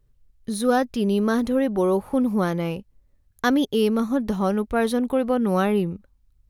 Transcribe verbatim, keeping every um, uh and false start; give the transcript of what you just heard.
যোৱা তিনি মাহ ধৰি বৰষুণ হোৱা নাই। আমি এই মাহত ধন উপাৰ্জন কৰিব নোৱাৰিম।